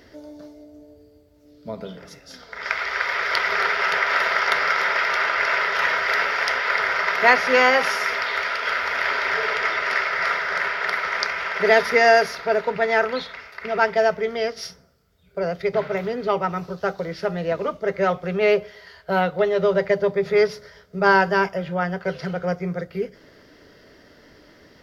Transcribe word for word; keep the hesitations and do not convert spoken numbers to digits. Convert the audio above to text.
Moltes gràcies. Gràcies. Gràcies per acompanyar-nos. No van quedar primers, però de fet el premi ens el vam emportar Corissa Media Group, perquè el primer eh, guanyador d'aquest O P Fest va anar a Joana, que em sembla que la tinc per aquí,